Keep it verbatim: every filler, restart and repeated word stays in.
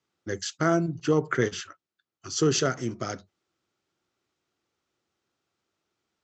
and expand job creation and social impact